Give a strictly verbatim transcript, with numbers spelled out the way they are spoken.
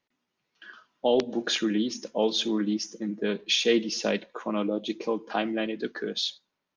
All books released also released in the Shadyside chronological timeline it occurs.